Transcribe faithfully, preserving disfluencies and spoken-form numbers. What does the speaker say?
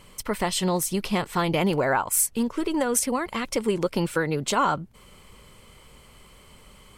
Professionals you can't find anywhere else, including those who aren't actively looking for a new job,